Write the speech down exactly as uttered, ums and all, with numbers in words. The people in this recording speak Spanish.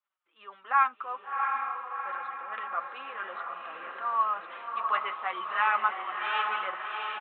y un blanco, que resulta ser el vampiro, los contagia a todos, y pues está el drama con él, el hermano.